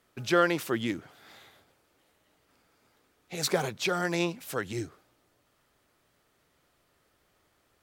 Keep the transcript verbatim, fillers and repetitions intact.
a journey for you. He's got a journey for you.